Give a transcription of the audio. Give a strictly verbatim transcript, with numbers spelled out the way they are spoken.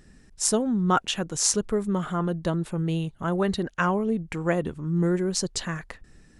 So much had the slipper of Muhammad done for me, I went in hourly dread of murderous attack.